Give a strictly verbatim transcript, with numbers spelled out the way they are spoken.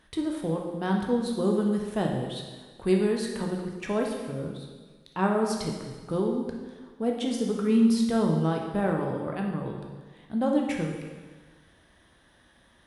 To the fort, mantles woven with feathers, quivers covered with choice furs, arrows tipped with gold, wedges of a green stone like beryl or emerald, and other trophies